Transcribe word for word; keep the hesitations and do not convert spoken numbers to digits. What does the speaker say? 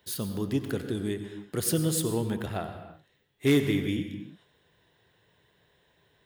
संबोधित करते हुए प्रसन्न स्वरों में कहा, हे देवी,